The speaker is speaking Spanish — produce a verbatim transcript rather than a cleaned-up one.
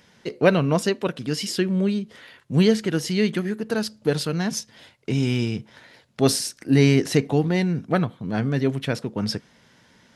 Eh, bueno, no sé, porque yo sí soy muy, muy asquerosillo y yo veo que otras personas, eh, pues, le, se comen, bueno, a mí me dio mucho asco cuando se